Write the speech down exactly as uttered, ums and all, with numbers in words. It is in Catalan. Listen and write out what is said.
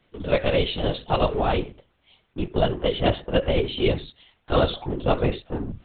requereixen estar a l'aguait i plantejar estratègies que les contrarresten.